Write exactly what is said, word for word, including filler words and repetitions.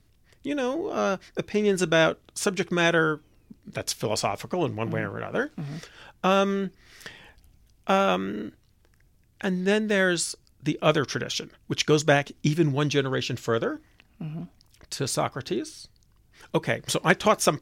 You know, uh, opinions about subject matter that's philosophical in one mm-hmm. way or another. Mm-hmm. Um, um, and then there's the other tradition, which goes back even one generation further mm-hmm. to Socrates. Okay, so I taught some